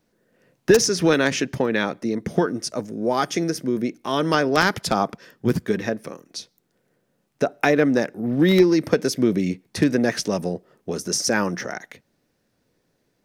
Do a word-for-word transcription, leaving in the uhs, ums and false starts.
This is when I should point out the importance of watching this movie on my laptop with good headphones. The item that really put this movie to the next level was the soundtrack.